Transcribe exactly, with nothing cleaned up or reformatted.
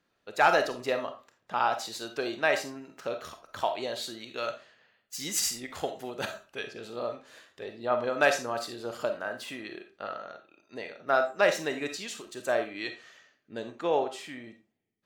夹在中间嘛，它其实对耐心和考考验是一个极其恐怖的，对，就是说，对，你要没有耐心的话，其实是很难去呃那个。那耐心的一个基础就在于能够去